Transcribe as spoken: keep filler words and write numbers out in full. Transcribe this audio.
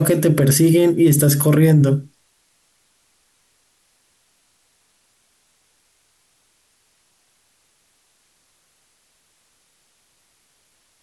que te persiguen y estás corriendo.